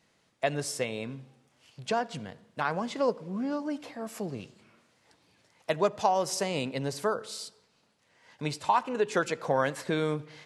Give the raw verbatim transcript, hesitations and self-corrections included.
and the same judgment. Now, I want you to look really carefully at what Paul is saying in this verse. I mean, he's talking to the church at Corinth, who